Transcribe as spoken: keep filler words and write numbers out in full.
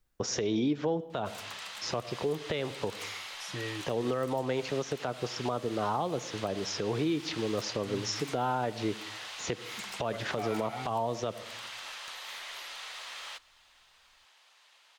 Você ir e voltar, só que com o tempo. Sim. Então, normalmente você está acostumado na aula, você vai no seu ritmo, na sua velocidade, você pode fazer uma pausa